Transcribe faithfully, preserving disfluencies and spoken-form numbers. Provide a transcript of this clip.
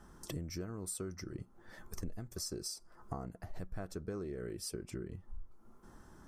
in general surgery, with an emphasis on hepatobiliary surgery.